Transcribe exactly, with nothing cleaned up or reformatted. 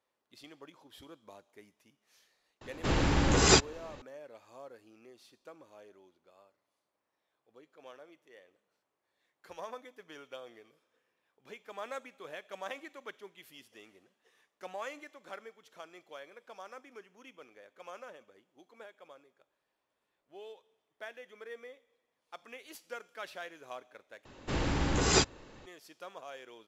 किसी ने बड़ी खूबसूरत बात कही थी, यानी होया मैं रहा रहीने सितम हाय रोजगार। ओ भाई कमाना भी तो है ना, कमावांगे तो बिल देंगे ना भाई, कमाना भी तो है, कमाएंगे तो बच्चों की फीस देंगे ना, कमाएंगे तो घर में कुछ खाने को आएगा ना, कमाना भी मजबूरी बन गया, कमाना है भाई, हुक्म है कमाने का। वो पहले जुमरे में अपने इस दर्द का शायर इजहार करता है, सितम हाय रोज